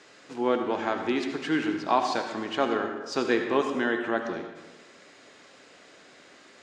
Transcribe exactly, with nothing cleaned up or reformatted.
wood will have these protrusions offset from each other so they both marry correctly.